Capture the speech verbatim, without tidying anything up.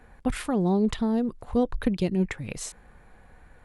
but for a long time, Quilp could get no trace.